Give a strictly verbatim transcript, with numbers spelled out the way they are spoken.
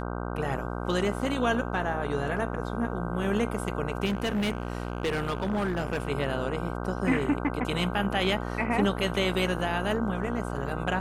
Claro, podría ser igual para ayudar a la persona un mueble que se conecte a internet, pero no como los refrigeradores estos de, que tienen pantalla, Ajá. sino que de verdad al mueble le salgan brazos